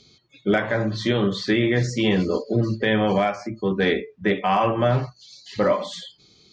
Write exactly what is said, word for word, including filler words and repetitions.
La canción sigue siendo un tema básico de The Allman Bros.